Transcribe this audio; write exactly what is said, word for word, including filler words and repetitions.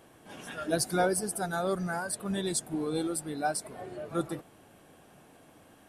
Las claves están adornadas con el escudo de los Velasco, protector